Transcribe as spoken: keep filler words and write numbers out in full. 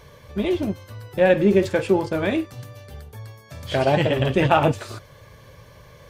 Mesmo? Era briga de cachorro também? Caraca, era muito errado.